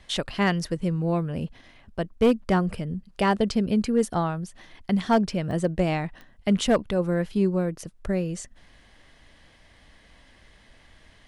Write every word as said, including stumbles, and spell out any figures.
shook hands with him warmly, but Big Duncan gathered him into his arms and hugged him as a bear and choked over a few words of praise.